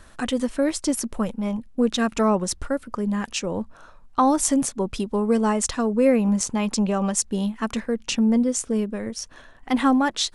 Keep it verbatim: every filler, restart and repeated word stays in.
After the first disappointment, which after all was perfectly natural, all sensible people realized how weary Miss Nightingale must be after her tremendous labours, and how much